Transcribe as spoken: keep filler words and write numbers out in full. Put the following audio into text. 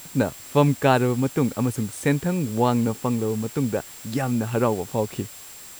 ꯑꯩꯍꯥꯛꯅ ꯐꯝ ꯀꯥꯔꯕ ꯃꯇꯨꯡ ꯑꯃꯁꯨꯡ ꯁꯦꯟꯊꯪ ꯋꯥꯡꯅ ꯐꯪꯂꯕ ꯃꯇꯨꯡꯗ ꯌꯥꯝꯅ ꯍꯔꯥꯎꯕ ꯐꯥꯎꯈꯤ ꯫